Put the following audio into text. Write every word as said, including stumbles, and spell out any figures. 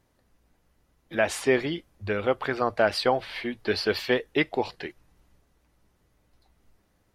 La série de représentation fut de ce fait écourtée.